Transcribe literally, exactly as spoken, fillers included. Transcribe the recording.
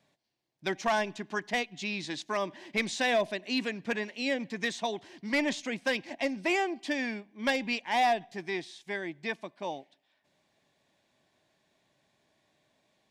They're trying to protect Jesus from himself and even put an end to this whole ministry thing. And then to maybe add to this very difficult